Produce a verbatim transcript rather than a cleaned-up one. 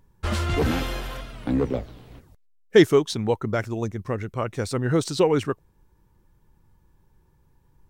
Good night and good luck. Hey folks, and welcome back to the Lincoln Project Podcast. I'm your host as always, Rick.